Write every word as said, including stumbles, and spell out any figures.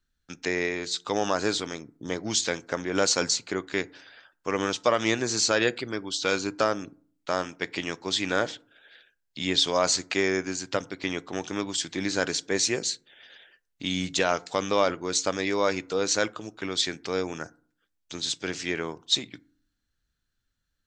Entonces, como más eso, me, me gusta. En cambio, la sal sí creo que, por lo menos para mí es necesaria, que me gusta desde tan, tan pequeño cocinar. Y eso hace que desde tan pequeño como que me guste utilizar especias. Y ya cuando algo está medio bajito de sal, como que lo siento de una. Entonces prefiero, sí,